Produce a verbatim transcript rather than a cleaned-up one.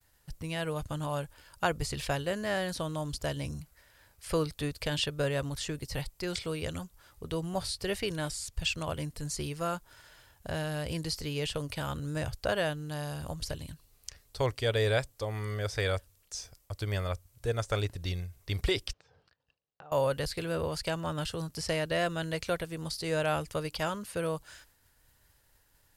och att man har arbetstillfällen när en sån omställning fullt ut kanske börjar mot tjugo trettio och slå igenom. Och då måste det finnas personalintensiva eh, industrier som kan möta den eh, omställningen. Tolkar jag dig rätt om jag säger att, att du menar att det är nästan lite din, din plikt? Ja, det skulle väl vara skam annars att inte säga det, men det är klart att vi måste göra allt vad vi kan för att